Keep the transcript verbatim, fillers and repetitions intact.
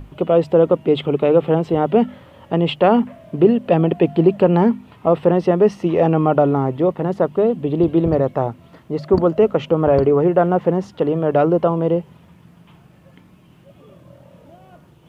आपके पास इस तरह का पेज खुल जाएगा फ्रेंड्स। यहाँ पे इंस्टा बिल पेमेंट पे क्लिक करना है और फ्रेंड्स यहाँ पे सी ए नंबर डालना है जो फ्रेंड्स आपके बिजली बिल में रहता है, जिसको बोलते हैं कस्टमर आईडी, वही डालना फ्रेंड्स। चलिए मैं डाल देता हूँ मेरे।